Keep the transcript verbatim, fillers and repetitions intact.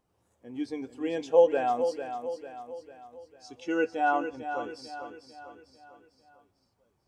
And using the three inch hold downs, secure it down in place.